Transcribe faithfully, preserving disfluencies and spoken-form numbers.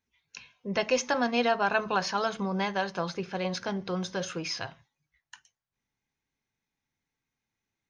D'aquesta manera va reemplaçar les monedes dels diferents cantons de Suïssa.